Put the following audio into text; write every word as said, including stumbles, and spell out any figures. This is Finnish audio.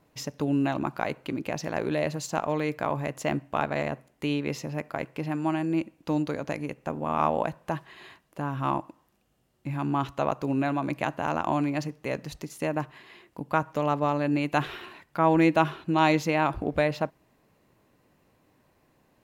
se tunnelma kaikki, mikä siellä yleisössä oli, kauhean tsemppaiva ja tiivis ja se kaikki semmoinen, niin tuntui jotenkin, että vau, että tämähän on ihan mahtava tunnelma, mikä täällä on. Ja sitten tietysti sieltä, kun katsoi lavalle niitä kauniita naisia upeissa